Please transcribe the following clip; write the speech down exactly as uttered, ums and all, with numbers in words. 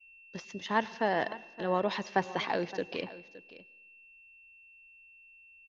بس مش عارفة لو اروح اتفسح قوي في تركيا.